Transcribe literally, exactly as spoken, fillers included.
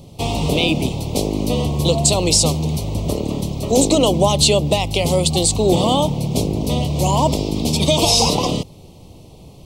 Maybe. Look, tell me something. Who's gonna watch your back at Hurston School, huh? Rob?